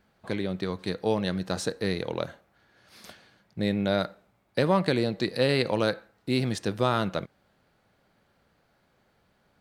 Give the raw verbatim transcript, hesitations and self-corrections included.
evankeliointi oikein on ja mitä se ei ole. Niin evankeliointi ei ole ihmisten vääntämistä.